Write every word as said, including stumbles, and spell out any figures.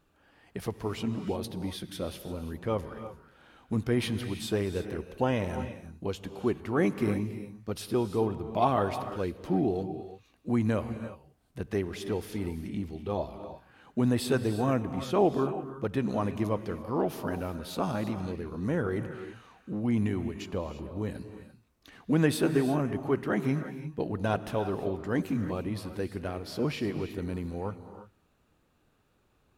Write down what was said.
if a person was to be successful in recovery. When patients would say that their plan was to quit drinking but still go to the bars to play pool, we know that they were still feeding the evil dog. When they said they wanted to be sober but didn't want to give up their girlfriend on the side even though they were married, we knew which dog would win. When they said they wanted to quit drinking but would not tell their old drinking buddies that they could not associate with them anymore,